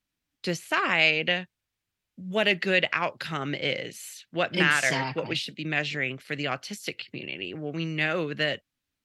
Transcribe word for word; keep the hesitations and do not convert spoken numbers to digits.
decide what a good outcome is, what matters, exactly. what we should be measuring for the autistic community. Well, we know that